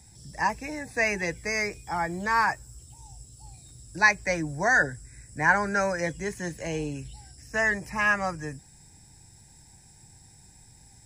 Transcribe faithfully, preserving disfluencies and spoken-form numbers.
I can't say that they are not like they were. Now, I don't know if this is a certain time of the